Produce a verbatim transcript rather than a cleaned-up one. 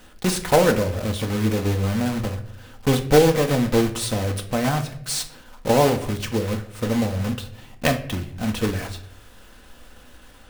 This corridor, as the reader will remember, was bordered on both sides by attics, all of which were, for the moment, empty and to let.